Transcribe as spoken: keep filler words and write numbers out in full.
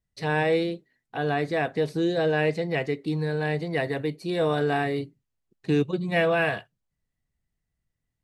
ใช้อะไรจะอยากจะซื้ออะไรฉันอยากจะกินอะไรฉันอยากจะไปเที่ยวอะไรคือพูดง่ายๆว่า